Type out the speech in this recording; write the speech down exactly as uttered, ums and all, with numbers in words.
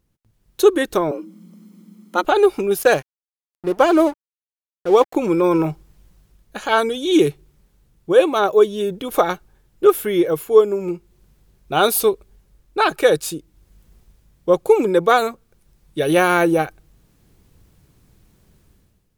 to bi tɔn. Papa no hunu sɛ ne ba no na wakum no no. Ɛha no yie. Wei ma oyi dufa no firi afuo no mu. Nanso na aka akyi. Wakum ne ba no yayaaya.